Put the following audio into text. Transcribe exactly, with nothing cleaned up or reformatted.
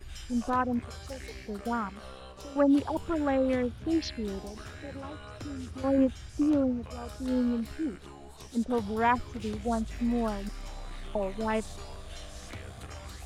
and brought him to surface for dawn. When the upper layer is satiated, it likes to enjoy its feeling of well-being in peace, until veracity once more will rival.